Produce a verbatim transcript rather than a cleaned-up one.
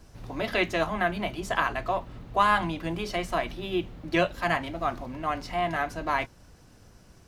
ผมไม่เคยเจอห้องน้ำที่ไหนที่สะอาดแล้วก็กว้างมีพื้นที่ใช้สอยที่เยอะขนาดนี้มาก่อนผมนอนแช่น้ำสบาย